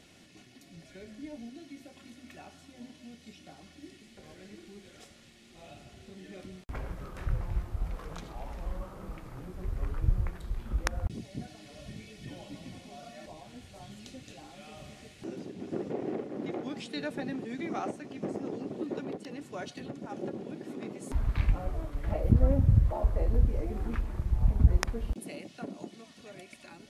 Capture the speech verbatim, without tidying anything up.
Im zwölften Jahrhundert ist auf diesem Platz hier eine Burg gestanden, eine Burg drumherum. Die Burg steht auf einem Hügel, Wasser gibt es nur unten, und damit Sie eine Vorstellung haben, der Burgfried ist Teile, Bauteile, die eigentlich komplett zur Zeit dann auch noch korrekt an.